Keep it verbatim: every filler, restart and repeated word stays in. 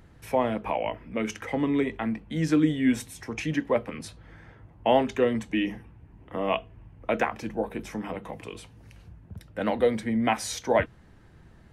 firepower, most commonly and easily used strategic weapons, aren't going to be uh, adapted rockets from helicopters. They're not going to be mass strike.